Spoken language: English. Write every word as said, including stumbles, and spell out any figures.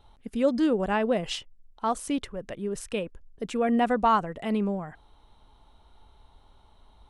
If you'll do what I wish, I'll see to it that you escape, that you are never bothered any more."